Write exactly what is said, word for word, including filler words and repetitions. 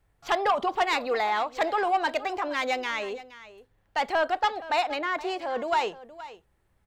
ฉันดุทุกแผนกอยู่แล้วฉันก็รู้ว่ามาร์เก็ตติ้งทำงานยังไงแต่เธอก็ต้องเป๊ะในหน้าที่เธอด้วย